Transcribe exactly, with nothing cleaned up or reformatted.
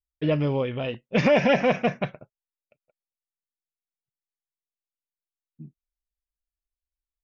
Ya me voy, bye.